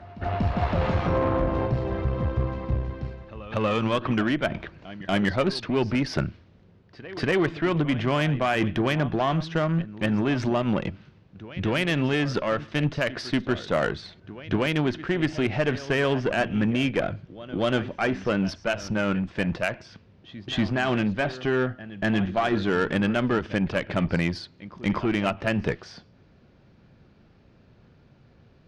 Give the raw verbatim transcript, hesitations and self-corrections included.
Hello and welcome to Rebank. I'm your host, Will Beeson. Today we're thrilled to be joined by Duana Blomstrom and Liz Lumley. Duana and Liz are fintech superstars. Duana was previously head of sales at Meniga, one of Iceland's best-known fintechs. She's now an investor and advisor in a number of fintech companies, including Authentics.